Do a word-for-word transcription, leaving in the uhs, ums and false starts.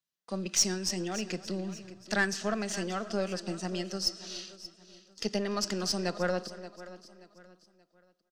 convicción, Señor, y que tú transformes, Señor, todos los pensamientos que tenemos que no son de acuerdo a tu